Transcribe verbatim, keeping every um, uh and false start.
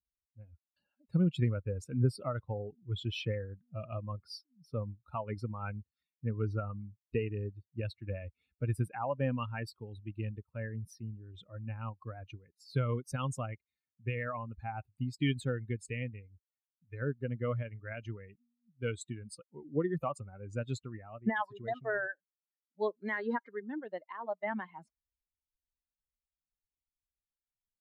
Yeah. Tell me what you think about this. And this article was just shared uh, amongst some colleagues of mine. And it was um, dated yesterday. But it says Alabama high schools begin declaring seniors are now graduates. So it sounds like they're on the path. If these students are in good standing, they're going to go ahead and graduate those students. What are your thoughts on that? Is that just the reality now, of the situation? Remember, well, now you have to remember that Alabama has